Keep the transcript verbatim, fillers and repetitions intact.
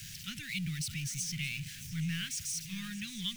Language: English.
Other indoor spaces today where masks are no longer